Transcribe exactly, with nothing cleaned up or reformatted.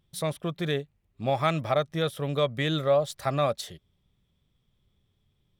ସଂସ୍କୃତିରେ, ମହାନ ଭାରତୀୟ ଶୃଙ୍ଗ ବିଲ୍‌ର ସ୍ଥାନ ଅଛି ।